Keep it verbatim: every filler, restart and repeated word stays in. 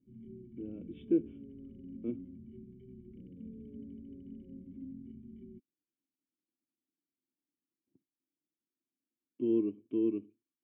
Ya işte. Heh. Doğru, doğru.